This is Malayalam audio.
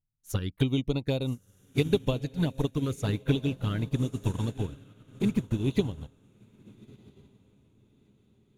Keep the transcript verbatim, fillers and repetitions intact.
സൈക്കിൾ വിൽപ്പനക്കാരൻ എന്റെ ബജറ്റിനപ്പുറത്തുള്ള സൈക്കിളുകൾ കാണിക്കുന്നത് തുടർന്നപ്പോൾ എനിക്ക് ദേഷ്യം വന്നു.